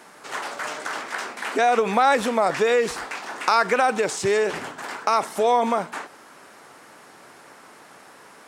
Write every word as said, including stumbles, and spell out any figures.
Quero mais uma vez agradecer a forma